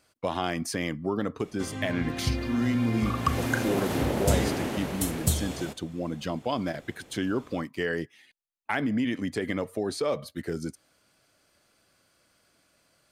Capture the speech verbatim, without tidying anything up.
behind saying, we're going to put this at an extremely affordable price to give you an incentive to want to jump on that. Because to your point, Gary, I'm immediately taking up four subs because it's